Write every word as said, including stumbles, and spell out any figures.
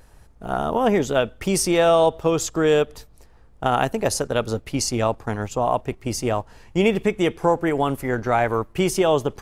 Uh, well, here's a P C L, PostScript. Uh, I think I set that up as a P C L printer, so I'll pick P C L. You need to pick the appropriate one for your driver. P C L is the